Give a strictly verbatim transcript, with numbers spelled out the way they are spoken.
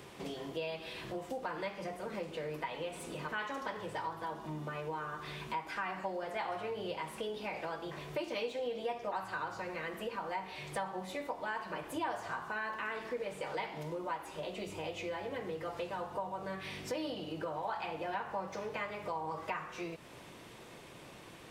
年嘅護膚品咧，其實真係最抵嘅時候。化妝品其實我就唔係話誒太好嘅啫，我中意誒 skincare 多啲，非常之中意呢一個。我搽咗上眼之後咧就好舒服啦，同埋之後搽翻 eye cream 嘅時候咧唔會話扯住扯住啦，因為美國比較乾啦，所以如果誒有一個中間一個隔住。